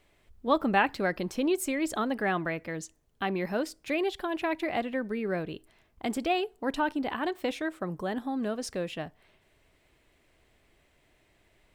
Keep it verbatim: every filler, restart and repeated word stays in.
Welcome back to our continued series on the Groundbreakers. I'm your host, drainage contractor editor Bree Rohde, and today we're talking to Adam Fisher from Glenholm, Nova Scotia.